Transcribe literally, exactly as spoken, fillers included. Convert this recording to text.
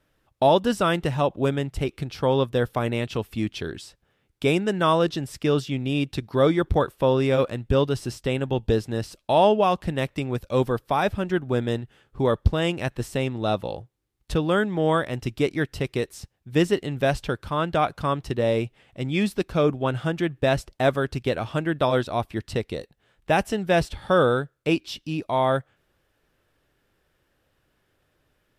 all designed to help women take control of their financial futures. Gain the knowledge and skills you need to grow your portfolio and build a sustainable business, all while connecting with over five hundred women who are playing at the same level. To learn more and to get your tickets, visit investor con dot com today and use the code one hundred best ever to get one hundred dollars off your ticket. That's InvestHer, H E R.